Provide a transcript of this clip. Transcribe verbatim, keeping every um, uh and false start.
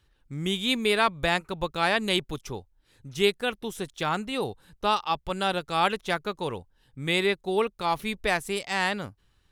मिगी मेरा बैंक बकाया नेईं पुच्छो। जेकर तुस चांह्‌दे ओ तां अपना रिकार्ड चैक्क करो। मेरे कोल काफी पैसे हैन।